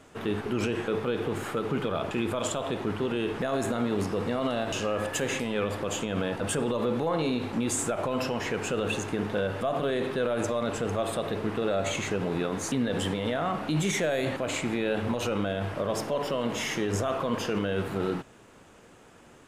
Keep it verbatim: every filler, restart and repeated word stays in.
tych dużych projektów kulturalnych, czyli warsztaty kultury miały z nami uzgodnione, że wcześniej nie rozpoczniemy przebudowy Błoni, niż zakończą się przede wszystkim te dwa projekty realizowane przez warsztaty kultury, a ściśle mówiąc inne brzmienia. I dzisiaj właściwie możemy rozpocząć, zakończymy w